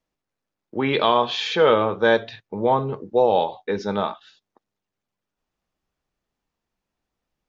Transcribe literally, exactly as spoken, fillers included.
We are sure that one war is enough.